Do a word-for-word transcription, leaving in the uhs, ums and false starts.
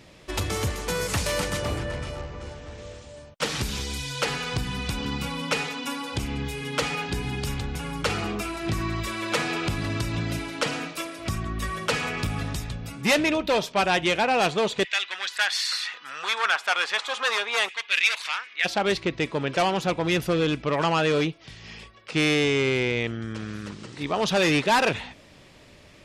Diez minutos para llegar a las dos. ¿Qué tal? ¿Cómo estás? Muy buenas tardes. Esto es Mediodía en Cope Rioja. Ya sabes que te comentábamos al comienzo del programa de hoy que íbamos a dedicar